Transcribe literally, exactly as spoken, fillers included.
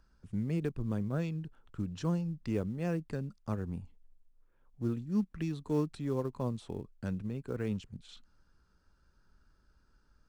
I've made up my mind to join the American Army. Will you please go to your consul and make arrangements?